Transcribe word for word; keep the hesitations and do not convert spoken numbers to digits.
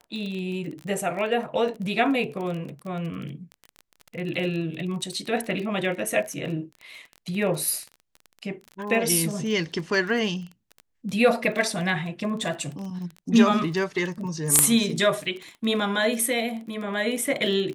y desarrollas, o dígame con, con el, el, el muchachito este, el hijo mayor de Cersei, el Dios, qué Eh, persona, sí, el que fue rey. Dios, qué personaje, qué muchacho. Mm, Mi Joffrey, mam- Joffrey era como se llamaba, Sí, sí. Joffrey. Mi mamá dice, mi mamá dice el